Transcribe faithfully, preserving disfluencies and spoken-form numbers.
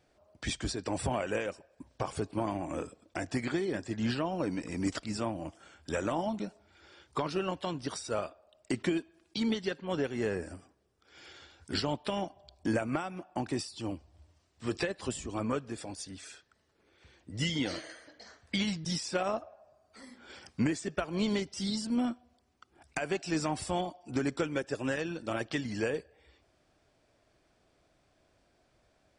puisque cet enfant a l'air parfaitement euh, intégré, intelligent et, et maîtrisant la langue, quand je l'entends dire ça, et que, immédiatement derrière, j'entends la M A M en question, peut-être sur un mode défensif, dire « il dit ça, mais c'est par mimétisme avec les enfants de l'école maternelle dans laquelle il est ».